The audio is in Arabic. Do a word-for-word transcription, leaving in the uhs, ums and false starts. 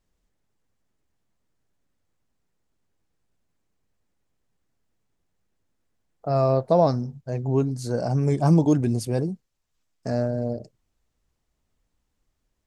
آه طبعا جولز اهم اهم جول بالنسبه لي. آه